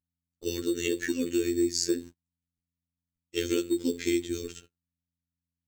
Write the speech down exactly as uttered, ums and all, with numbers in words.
Orada ne yapıyordu öyleyse? Evren bu kopya ediyordu.